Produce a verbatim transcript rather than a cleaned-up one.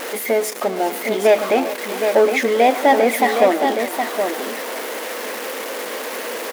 Ese es como filete o chuleta de Sajonia.